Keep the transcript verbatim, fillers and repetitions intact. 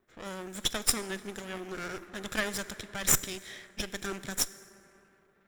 wykształconych migrują na, do krajów Zatoki Perskiej, żeby tam pracować.